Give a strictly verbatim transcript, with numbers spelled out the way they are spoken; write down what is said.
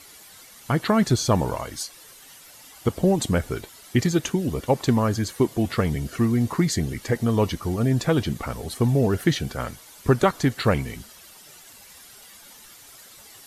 I try to summarize. The Paunce method. It is a tool that optimizes football training through increasingly technological and intelligent panels for more efficient and productive training.